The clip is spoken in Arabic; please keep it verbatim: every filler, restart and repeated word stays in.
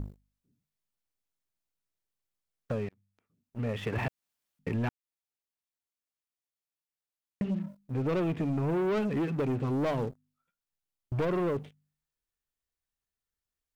طيب ماشي الحاجة اللي لدرجة ان هو يقدر يطلعه بره